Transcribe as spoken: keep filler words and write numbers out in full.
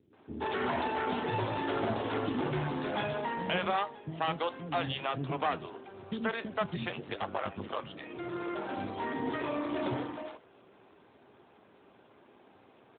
Ewa, Fagot, Alina, Trubadur. czterysta tysięcy aparatów rocznie.